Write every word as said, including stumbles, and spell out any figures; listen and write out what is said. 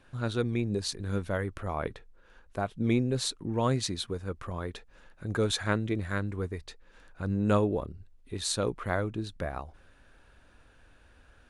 has a meanness in her very pride. That meanness rises with her pride and goes hand in hand with it, and no one is so proud as Belle.